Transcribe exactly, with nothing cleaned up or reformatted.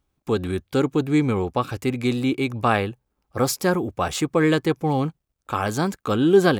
पदव्युत्तर पदवी मेळोवपाखातीर गेल्ली एक बायल रस्त्यार उपाशीं पडल्या तें पळोवन काळजांत कल्ल जालें.